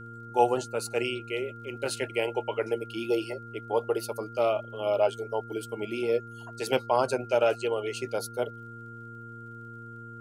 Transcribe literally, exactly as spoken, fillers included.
गोवंश तस्करी के इंटरस्टेट गैंग को पकड़ने में की गई है। एक बहुत बड़ी सफलता राजनांदगांव पुलिस को मिली है, जिसमें पांच अंतर्राज्यीय मवेशी तस्कर